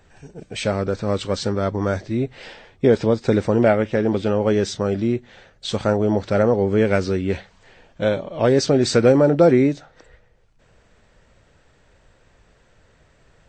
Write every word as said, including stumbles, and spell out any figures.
شهادت حاج قاسم و ابو مهدی یه ارتباط تلفنی برقرار کردیم با جناب آقای اسماعیلی، سخنگوی محترم قوه قضاییه. آقای اسماعیلی صدای منو دارید؟